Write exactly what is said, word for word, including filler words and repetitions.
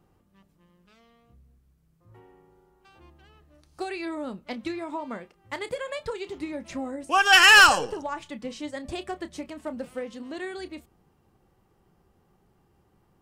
Go to your room and do your homework. And didn't I told you to do your chores? What the hell? To wash the dishes and take out the chicken from the fridge literally before.